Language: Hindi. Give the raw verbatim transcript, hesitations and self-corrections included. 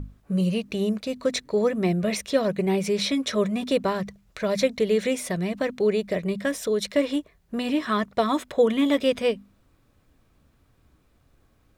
मेरी टीम के कुछ कोर मेंबर्स के ऑर्गेनाइज़ेशन छोड़ने के बाद प्रोजेक्ट डिलीवरी समय पर पूरी करने का सोचकर ही मेरे हाथ पाँव फूलने लगे थे।